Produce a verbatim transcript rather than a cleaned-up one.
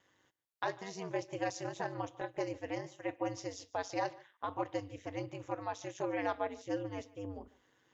Altres investigacions han mostrat que diferents freqüències espacials aporten diferent informació sobre l'aparició d'un estímul.